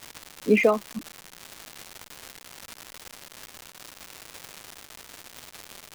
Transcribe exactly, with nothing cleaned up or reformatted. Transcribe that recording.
你说。